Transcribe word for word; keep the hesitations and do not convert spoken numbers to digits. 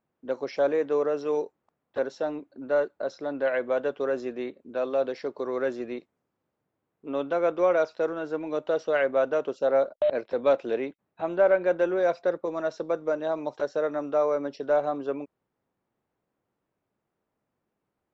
د خوشحالۍ د ورځو ترڅنګ د اصلا د عبادت ورځې دي، د الله د شکر ورځې دي. نو دغه دواړه اخترونه زموږ تاسو عباداتو سره ارتباط لري. همدارنګه د لوی اختر په مناسبت باندې هم مختصرا همدا وایم چې دا هم زموږ